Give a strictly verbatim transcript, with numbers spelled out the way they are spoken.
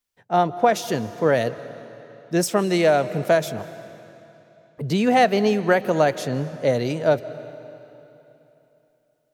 Um, question for Ed. This from the uh, confessional. Do you have any recollection, Eddie, of